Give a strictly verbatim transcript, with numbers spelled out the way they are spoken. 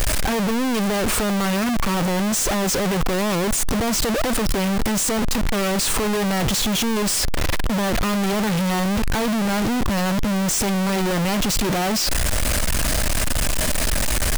I believe that from my own province, as everywhere else, the best of everything is sent to Paris for your Majesty's use. But on the other hand, I do not eat lamb in the same way your Majesty does.